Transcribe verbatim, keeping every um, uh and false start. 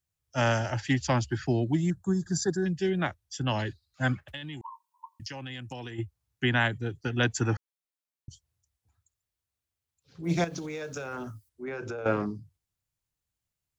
uh, a few times before. Were you were you considering doing that tonight? Um, anyway, Johnny and Bolly being out that, that led to the. We had we had uh, we had um,